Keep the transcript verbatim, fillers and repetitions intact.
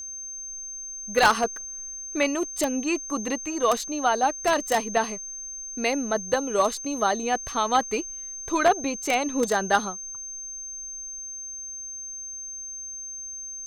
ਗ੍ਰਾਹਕ, "ਮੈਨੂੰ ਚੰਗੀ ਕੁਦਰਤੀ ਰੋਸ਼ਨੀ ਵਾਲਾ ਘਰ ਚਾਹੀਦਾ ਹੈ, ਮੈਂ ਮੱਧਮ ਰੋਸ਼ਨੀ ਵਾਲੀਆਂ ਥਾਵਾਂ 'ਤੇ ਥੋੜ੍ਹਾ ਬੇਚੈਨ ਹੋ ਜਾਂਦਾ ਹਾਂ।"